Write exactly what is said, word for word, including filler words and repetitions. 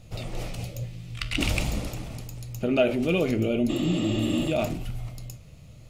Per andare più veloce però era un miliardo.